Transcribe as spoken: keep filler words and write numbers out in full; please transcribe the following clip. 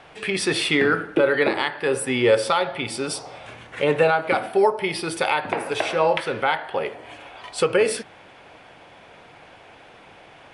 Pieces here that are going to act as the uh, side pieces, and then I've got four pieces to act as the shelves and back plate. So basically